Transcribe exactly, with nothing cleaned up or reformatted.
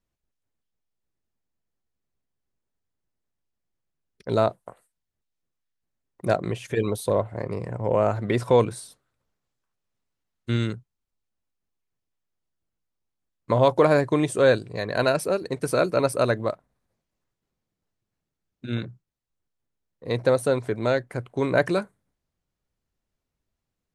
لا لا، مش فيلم الصراحة، يعني هو بعيد خالص. امم ما هو كل واحد هيكون ليه سؤال، يعني انا اسأل، انت سألت، انا اسألك بقى. امم انت مثلا في دماغك هتكون أكلة.